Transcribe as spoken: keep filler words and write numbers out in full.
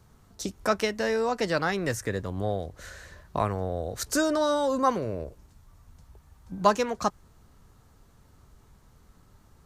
きっかけというわけじゃないんですけれども、あの普通の馬も馬券も買っ